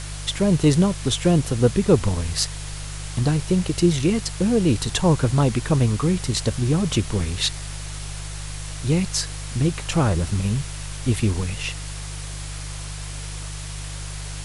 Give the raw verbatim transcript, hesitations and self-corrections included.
Strength is not the strength of the bigger boys, and I think it is yet early to talk of my becoming greatest of the Ojibways. Yet make trial of me, if you wish.